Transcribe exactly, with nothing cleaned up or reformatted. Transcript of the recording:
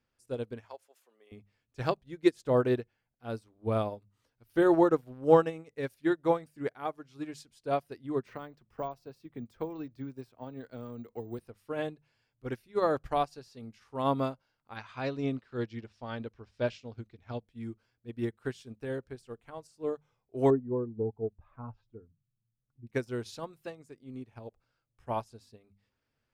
that have been helpful for me to help you get started as well. A fair word of warning, if you're going through average leadership stuff that you are trying to process, you can totally do this on your own or with a friend. But if you are processing trauma, I highly encourage you to find a professional who can help you, maybe a Christian therapist or counselor or your local pastor, because there are some things that you need help processing.